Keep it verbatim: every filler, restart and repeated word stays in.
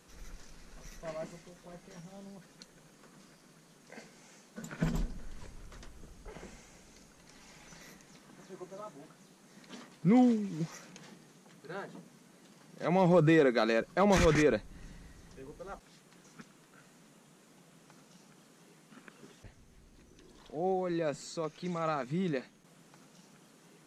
Posso falar que eu tô quase errando. Pegou pela boca. No. Grande. É uma rodeira, galera. É uma rodeira. Pegou pela boca. Olha só que maravilha.